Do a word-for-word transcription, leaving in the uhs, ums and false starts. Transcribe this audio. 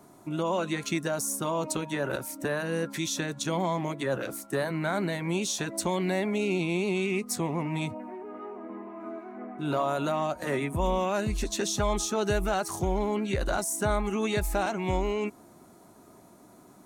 لاد یکی دستاتو گرفته، پیش جامو گرفته، نه نمیشه تو نمیتونی. لالا ای وای که چشام شده بدخون، یه دستم روی فرمون.